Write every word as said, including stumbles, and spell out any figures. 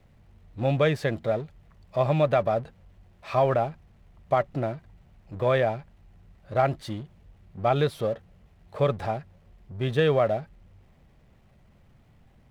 Mumbai central, Ahmedabad, Howrah, Patna, Gaya, Ranchi, Balasore, Khordha, Vijayawada